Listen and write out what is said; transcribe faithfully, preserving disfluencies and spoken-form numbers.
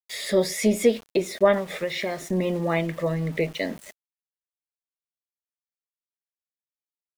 So Sisak is one of Russia's main wine growing regions.